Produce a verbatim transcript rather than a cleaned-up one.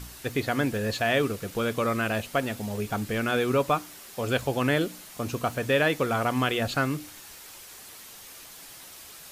precisamente de esa Euro que puede coronar a España como bicampeona de Europa, os dejo con él, con su cafetera y con la gran María Sanz.